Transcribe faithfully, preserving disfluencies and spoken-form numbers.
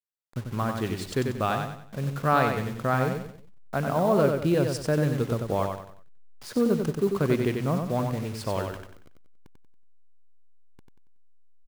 But Marjorie stood by and cried and cried, and all her tears fell into the pot, so that the cookery did not want any salt.